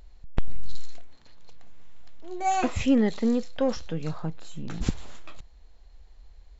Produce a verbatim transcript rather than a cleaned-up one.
афина это не то что я хотела